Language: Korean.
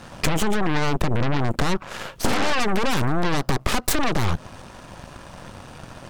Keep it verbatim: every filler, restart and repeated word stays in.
경수진 의원한테 물어보니까 사랑관계는 아닌 것 같다. 파트너다.